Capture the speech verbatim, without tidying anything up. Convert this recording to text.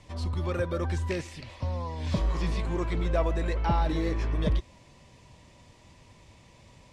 su cui vorrebbero che stessimo. Così sicuro che mi davo delle arie, non mi ha